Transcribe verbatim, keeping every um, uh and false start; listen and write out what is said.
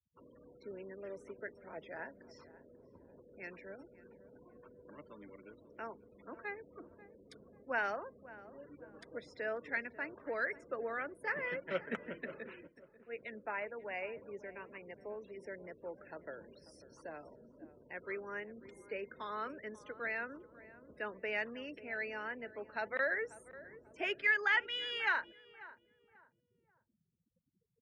doing a little secret project. Andrew? I'm not telling you what it is. Oh, okay. Well, we're still trying to find quartz, but we're on set. Wait, and by the way, these are not my nipples. These are nipple covers. So everyone stay calm. Instagram, don't ban me. Carry on. Nipple covers. Take your Lemmy!